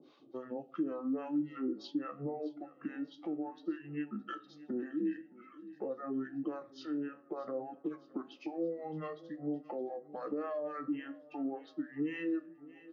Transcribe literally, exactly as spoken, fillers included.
Bueno, que hablan y decían, no, porque esto va a seguir este, para vengarse para otras personas y nunca va a parar y esto va a seguir.